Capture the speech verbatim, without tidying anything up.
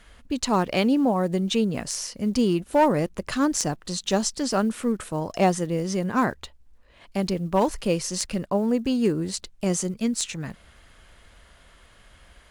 be taught any more than genius. Indeed, for it the concept is just as unfruitful as it is in art, and in both cases can only be used as an instrument.